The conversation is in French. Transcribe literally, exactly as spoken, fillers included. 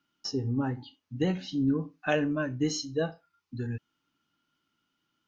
C'est Mike Delfino, Alma décida de le faire.